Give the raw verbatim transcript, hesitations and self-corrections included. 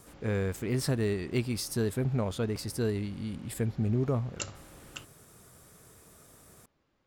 Øh, for ellers har det ikke eksisteret i femten år, så har det eksisteret i, i, i femten minutter. Eller